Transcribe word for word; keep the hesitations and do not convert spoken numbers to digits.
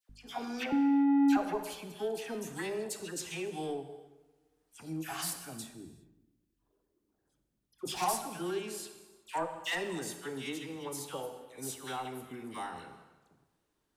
At what people can bring to the table when you ask them to. The possibilities are endless for engaging oneself in the surrounding food environment.